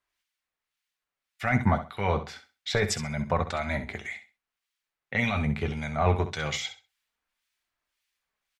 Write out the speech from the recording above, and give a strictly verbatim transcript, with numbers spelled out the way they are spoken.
Frank McCourt, Seitsemännen portaan enkeli. Englanninkielinen alkuteos.